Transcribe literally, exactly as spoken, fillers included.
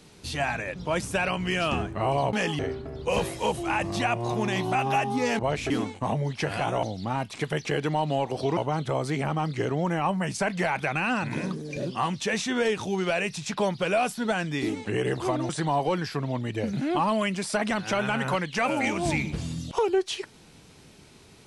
شهرت باش سرام بیان ملی اف اف عجب خونه فقط یه باشیم همون که خراب مرد که فکر کرده ما مرغ خروبن تازه هم هم گرونه هم میسر گردنن هم چشی به خوبی برای چی چی کمپلاس میبندی بریم خانم سیم آقل نشونمون میده اما اینجا سگم چال نمیکنه جا فیوزی حالا چی